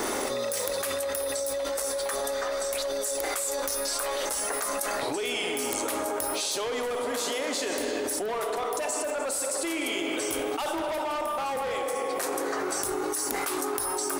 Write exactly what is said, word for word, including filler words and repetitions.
Please show your appreciation for contestant number sixteen, Anupama Bawin.